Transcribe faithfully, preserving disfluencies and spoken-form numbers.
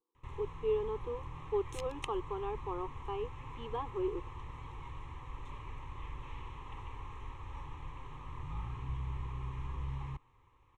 উৎপীড়নতো কঠোৰ কল্পনাৰ পৰশ পাই কিবা হৈ উঠে।